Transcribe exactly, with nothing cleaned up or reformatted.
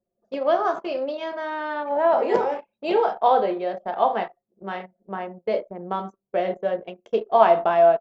You will not speak with me [one] lah !walao! you know you know all the years right all my my my dad's and mum's present and cake all I buy [one]